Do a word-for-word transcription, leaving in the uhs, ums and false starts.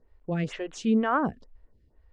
Why should she not?